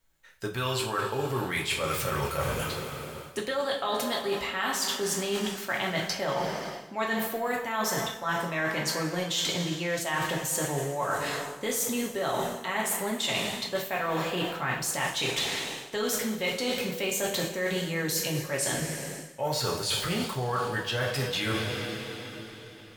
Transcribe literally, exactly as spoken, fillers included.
The bills were an overreach by the federal government. The bill that ultimately passed was named for Emmett Till. More than four thousand Black Americans were lynched in the years after the Civil War. This new bill adds lynching to the federal hate crime statute. Those convicted can face up to thirty years in prison. Also, the Supreme Court rejected you.